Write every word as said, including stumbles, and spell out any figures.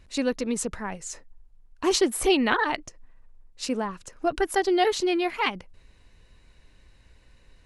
She looked at me surprised. I should say not. She laughed. What put such a notion in your head?